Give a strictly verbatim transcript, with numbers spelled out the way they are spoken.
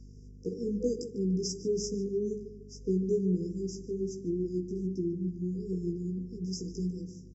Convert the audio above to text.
The impact on discretionary spending by households will likely to be higher than anticipated of